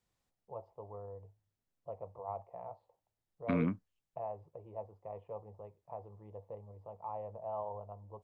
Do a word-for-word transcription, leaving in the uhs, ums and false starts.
what's the word, like a broadcast, right? Mm-hmm. As he has this guy show up and he's like, has him read a thing where he's like, I am L and I'm looking